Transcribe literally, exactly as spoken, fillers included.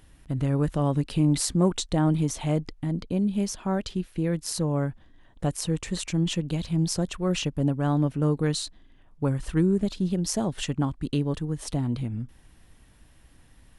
And therewithal the king smote down his head, and in his heart he feared sore that Sir Tristram should get him such worship in the realm of Logres, wherethrough that he himself should not be able to withstand him.